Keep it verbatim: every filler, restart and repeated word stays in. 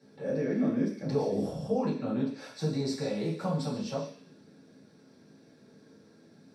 Det er det jo ikke noget nyt, kan man sige. Det er overhovedet ikke noget nyt, så det skal ikke komme som et chok.